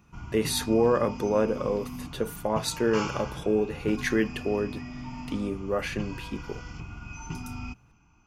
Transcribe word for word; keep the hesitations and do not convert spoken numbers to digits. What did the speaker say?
They swore a blood oath to foster and uphold hatred toward the Russian people.